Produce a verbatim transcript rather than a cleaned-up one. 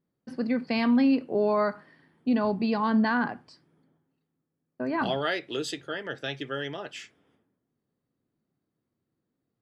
with your family or, you know, beyond that. So, yeah. All right, Lucy Kramer, thank you very much.